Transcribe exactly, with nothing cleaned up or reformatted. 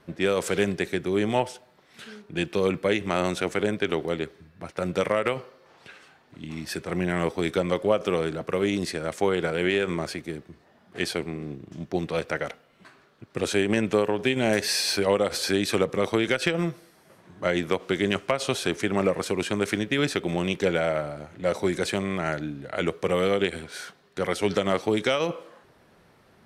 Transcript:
cantidad de oferentes que tuvimos de todo el país, más de once oferentes, lo cual es bastante raro, y se terminan adjudicando a cuatro de la provincia, de afuera, de Viedma, así que eso es un, un punto a destacar. El procedimiento de rutina es, ahora se hizo la preadjudicación, hay dos pequeños pasos, se firma la resolución definitiva y se comunica la, la adjudicación al, a los proveedores que resultan adjudicados.